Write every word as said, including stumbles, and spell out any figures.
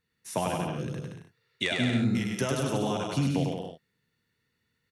thought it would. Yeah. And it does with a lot of people.